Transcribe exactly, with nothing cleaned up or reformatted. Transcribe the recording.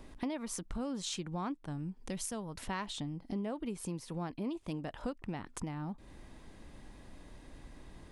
I never supposed she'd want them. They're so old-fashioned, and nobody seems to want anything but hooked mats now.